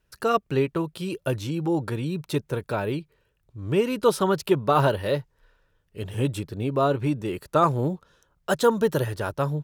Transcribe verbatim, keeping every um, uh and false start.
का प्लेटो की अजीबोगरीब चित्रकारी मेरी तो समझ के बाहर है। इन्हें जितनी बार भी देखता हूँ, अचंभित रह जाता हूँ।